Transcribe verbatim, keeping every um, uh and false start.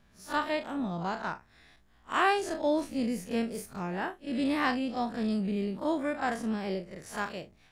Sakit ang mga bata. Ayon sa post ni This Game is Carla, ibinahagi ko ang kanyang biniling cover para sa mga electric socket.